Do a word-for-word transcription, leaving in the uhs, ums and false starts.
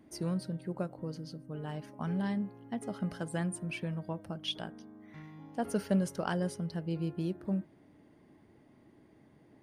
Meditations- und Yogakurse sowohl live online als auch in Präsenz im schönen Ruhrpott statt. Dazu findest du alles unter w w w punkt